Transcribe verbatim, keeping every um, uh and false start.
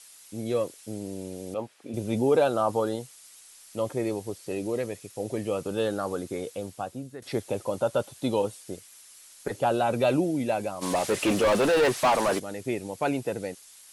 Io, mhmm, non il rigore al Napoli non credevo fosse rigore perché comunque il giocatore del Napoli che enfatizza e cerca il contatto a tutti i costi, perché allarga lui la gamba, perché il giocatore del Parma rimane fermo, fa l'intervento